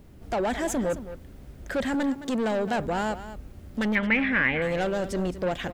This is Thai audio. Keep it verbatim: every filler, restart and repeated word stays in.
แต่ว่าถ้าสมมติคือถ้ามันกินเราแบบว่ามันยังไม่หายเลยเราเราจะมีตัวถัด